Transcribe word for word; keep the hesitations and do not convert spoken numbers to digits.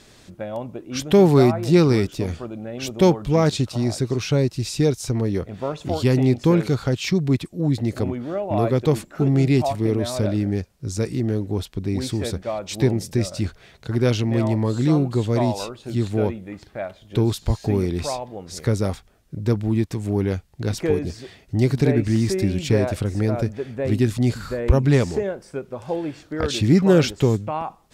Что вы делаете? Что плачете и сокрушаете сердце мое? Я не только хочу быть узником, но готов умереть в Иерусалиме за имя Господа Иисуса. четырнадцатый стих. Когда же мы не могли уговорить его, то успокоились, сказав: да будет воля Господня. Некоторые библеисты, изучая эти фрагменты, видят в них проблему. Очевидно, что